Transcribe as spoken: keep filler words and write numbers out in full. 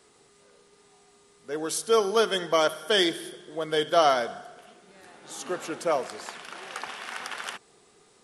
They were still living by faith when they died, Scripture tells us.